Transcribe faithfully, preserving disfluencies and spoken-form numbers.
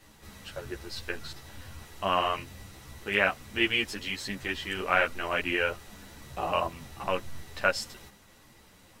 try to get this fixed. Um, but yeah, maybe it's a G-Sync issue. I have no idea. Um, I'll test